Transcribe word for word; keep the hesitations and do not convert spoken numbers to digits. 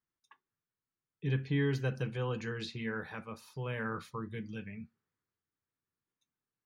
It appears that the villagers here have a flair for good living.